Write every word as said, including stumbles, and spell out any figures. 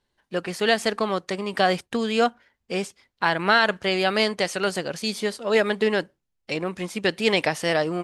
Lo que suele hacer como técnica de estudio es armar previamente, hacer los ejercicios. Obviamente uno en un principio tiene que hacer algún